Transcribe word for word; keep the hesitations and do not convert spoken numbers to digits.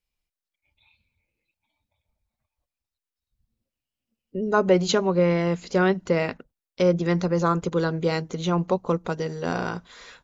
Vabbè, diciamo che effettivamente eh, diventa pesante poi l'ambiente, diciamo un po' colpa del,